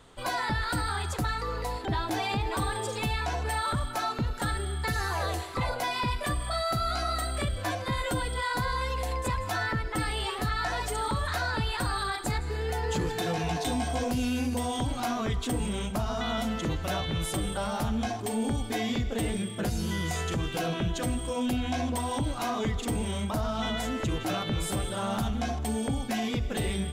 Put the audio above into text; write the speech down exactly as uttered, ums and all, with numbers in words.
Hãy subscribe